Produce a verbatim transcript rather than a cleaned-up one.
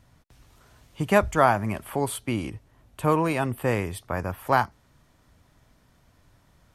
He kept driving at full speed, totally unfazed by the flap